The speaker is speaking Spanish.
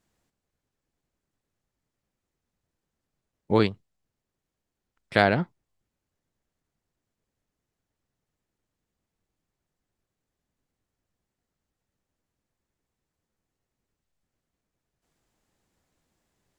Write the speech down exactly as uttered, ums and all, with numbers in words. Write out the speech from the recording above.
Uy, claro.